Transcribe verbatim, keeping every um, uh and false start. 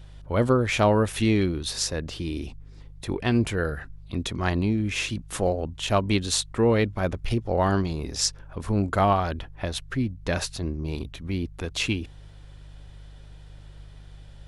"Whoever shall refuse," said he, "to enter into my new sheepfold shall be destroyed by the papal armies, of whom God has predestined me to be the chief."